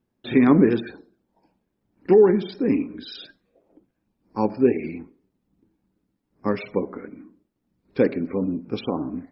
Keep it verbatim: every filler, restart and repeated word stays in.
him is glorious things of thee are spoken. Taken from the song,